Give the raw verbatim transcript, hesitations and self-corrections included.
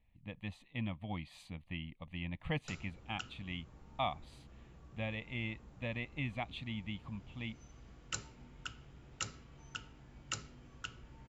that this inner voice of the of the inner critic is actually us, that it is, that it is actually the complete